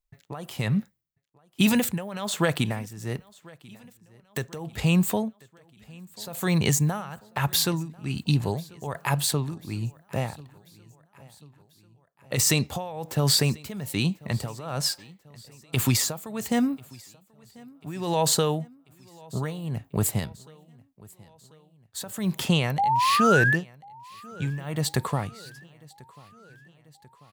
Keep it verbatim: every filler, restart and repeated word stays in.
like him, even if no one else recognizes it, that though painful, suffering is not absolutely evil or absolutely bad. As Saint Paul tells Saint Timothy and tells us, if we suffer with him, we will also reign with him. Suffering can and should unite us to Christ.